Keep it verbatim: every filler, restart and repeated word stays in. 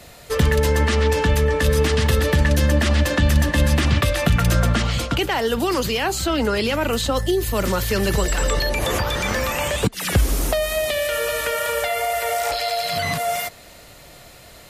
¿Qué tal? Buenos días, soy Noelia Barroso, información de Cuenca.